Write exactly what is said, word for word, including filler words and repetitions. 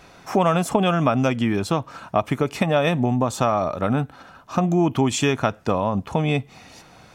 후원하는 소년을 만나기 위해서 아프리카 케냐의 몬바사라는 항구 도시에 갔던 토미